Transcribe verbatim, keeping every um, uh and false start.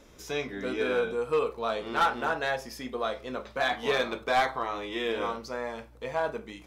singer, the, yeah, the, the hook, like mm-hmm. not not Nasty C, but like in the background. Yeah, in the background, yeah. You know what I'm saying? It had to be.